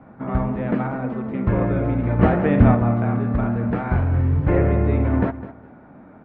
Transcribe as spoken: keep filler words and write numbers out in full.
Um, their minds looking for the meaning of life and all I found is by their minds. Everything around.